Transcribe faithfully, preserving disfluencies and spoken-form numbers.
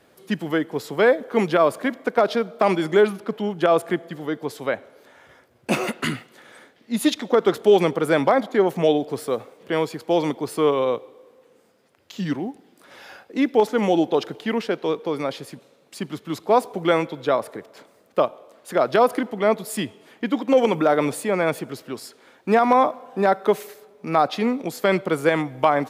типове и класове към JavaScript, така че там да изглеждат като JavaScript типове и класове. И всичко, което използваме през Embind, отива в модул класа. Примерно си използваме класа Kiro и после module.kiro ще е този нашия C++ клас, погледнат от JavaScript. Та, сега, JavaScript погледнат от C. И тук отново наблягам на C, а не на C++. Няма някакъв начин, освен през Embind